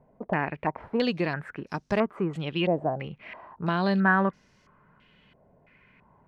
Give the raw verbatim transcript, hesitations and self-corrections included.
oltár, tak filigransky a precízne vyrezaný, má len málo